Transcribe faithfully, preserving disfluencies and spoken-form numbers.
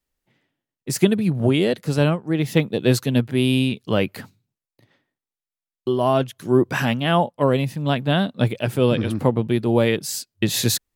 it's going to be weird because I don't really think that there's going to be like large group hangout or anything like that. Like I feel like mm-hmm. it's probably the way it's it's just